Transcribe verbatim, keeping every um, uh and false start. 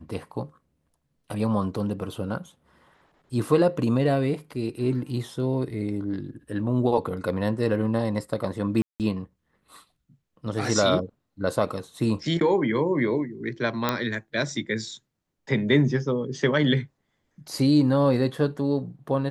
gigantesco, había un montón de personas y fue la primera vez que él hizo el, el Moonwalker, el caminante de la luna en esta canción Begin. No sé Ah, si la, sí, la sacas, sí. sí, obvio, obvio, obvio. Es la, ma- es la clásica, es tendencia eso, ese baile. Sí, no, y de hecho tú pones